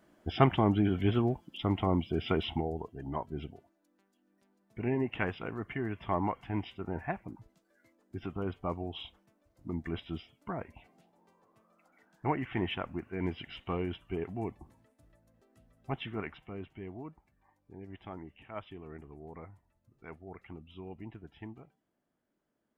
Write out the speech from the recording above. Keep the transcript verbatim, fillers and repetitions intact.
And sometimes these are visible, sometimes they're so small that they're not visible. But in any case, over a period of time, what tends to then happen is that those bubbles and blisters break. And what you finish up with then is exposed bare wood. Once you've got exposed bare wood, then every time you cast your lure into the water, that water can absorb into the timber